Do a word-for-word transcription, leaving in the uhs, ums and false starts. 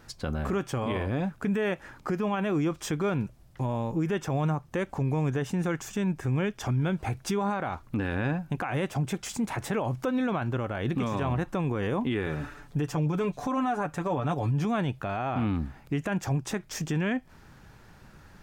잖아요. 그렇죠. 예. 근데 그동안의 의협 측은 어, 의대 정원 확대, 공공의대 신설 추진 등을 전면 백지화하라. 네. 그러니까 아예 정책 추진 자체를 없던 일로 만들어라. 이렇게 어. 주장을 했던 거예요. 예. 근데 정부는 코로나 사태가 워낙 엄중하니까 음. 일단 정책 추진을